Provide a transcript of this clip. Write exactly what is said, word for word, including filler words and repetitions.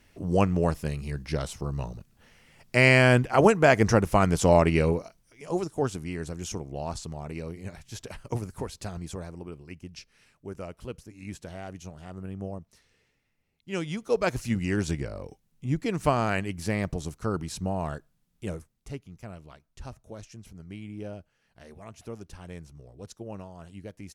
one more thing here just for a moment. And I went back and tried to find this audio. Over the course of years, I've just sort of lost some audio. You know, just over the course of time, you sort of have a little bit of leakage with uh, clips that you used to have. You just don't have them anymore. You know, you go back a few years ago, you can find examples of Kirby Smart, you know, taking kind of like tough questions from the media. Hey, why don't you throw the tight ends more? What's going on? You got these